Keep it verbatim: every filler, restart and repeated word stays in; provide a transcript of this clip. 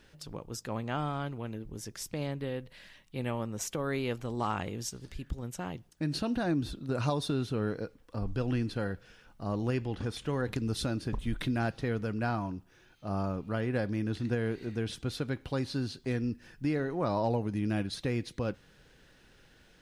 to what was going on when it was expanded, you know, and the story of the lives of the people inside. And sometimes the houses or uh, buildings are uh, labeled historic in the sense that you cannot tear them down. Uh, right? I mean, isn't there there's specific places in the area, well, all over the United States, but